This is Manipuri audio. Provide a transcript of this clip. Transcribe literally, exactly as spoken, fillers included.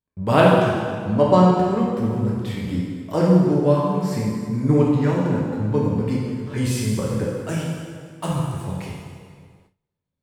ꯚꯥꯔꯠꯀꯤ ꯃꯄꯥꯟ ꯊꯧꯔꯝ ꯄꯨꯕ ꯃꯟꯇ꯭ꯔꯤꯒꯤ ꯑꯔꯨꯕ ꯋꯥꯍꯪꯁꯤꯡ ꯅꯣꯠ ꯌꯥꯎꯗꯅ ꯈꯨꯝꯕ ꯉꯝꯕꯒꯤ ꯍꯩꯁꯤꯡꯕ ꯑꯗꯨꯗ ꯑꯩ ꯑꯉꯛꯄ ꯐꯥꯎꯈꯤ ꯫